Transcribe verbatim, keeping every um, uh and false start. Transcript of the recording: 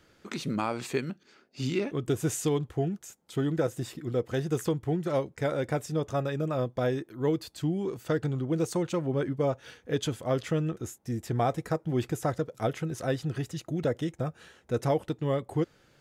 Wirklich ein Marvel-Film. Hier. Und das ist so ein Punkt, Entschuldigung, dass ich dich unterbreche, das ist so ein Punkt, kannst du dich noch dran erinnern, bei Road to Falcon and the Winter Soldier, wo wir über Age of Ultron die Thematik hatten, wo ich gesagt habe, Ultron ist eigentlich ein richtig guter Gegner, der taucht nicht nur kurz